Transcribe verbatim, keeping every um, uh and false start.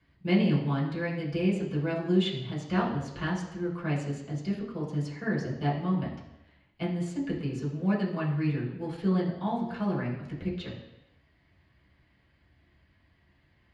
Many a one during the days of the Revolution has doubtless passed through a crisis as difficult as hers at that moment, and the sympathies of more than one reader will fill in all the coloring of the picture.